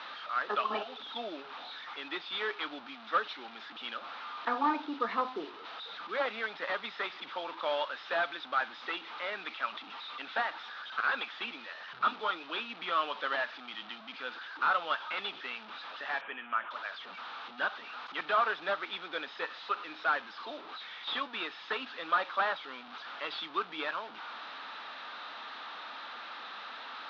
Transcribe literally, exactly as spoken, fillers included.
All right, the whole school, and this year it will be virtual, Miss Aquino. I want to keep her healthy. We're adhering to every safety protocol established by the state and the county. In fact, I'm exceeding that. I'm going way beyond what they're asking me to do because I don't want anything to happen in my classroom. Nothing. Your daughter's never even going to set foot inside the school. She'll be as safe in my classroom as she would be at home.